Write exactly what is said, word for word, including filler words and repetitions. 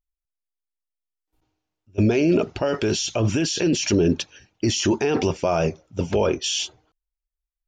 The main purpose of this instrument is to amplify the voice.